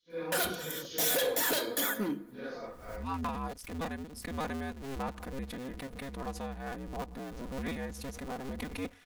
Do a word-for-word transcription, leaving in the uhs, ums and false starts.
हाँ हाँ, इसके बारे में इसके बारे में बात करनी चाहिए, क्योंकि थोड़ा सा है, ये बहुत ज़रूरी है इस चीज़ के बारे में, क्योंकि